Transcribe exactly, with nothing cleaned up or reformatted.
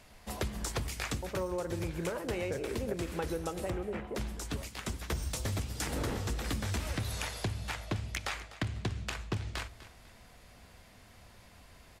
Pro luar negeri gimana ya, ini, ini demi kemajuan bangsa Indonesia.